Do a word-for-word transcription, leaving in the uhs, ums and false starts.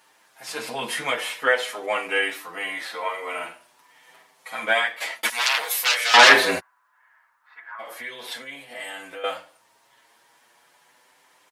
That's just a little too much stress for one day for me, so I'm going to come back with fresh eyes and see how it feels to me, and uh,